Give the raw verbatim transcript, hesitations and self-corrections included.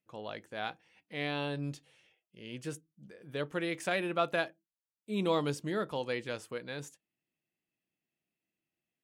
like that. And he just, they're pretty excited about that enormous miracle they just witnessed.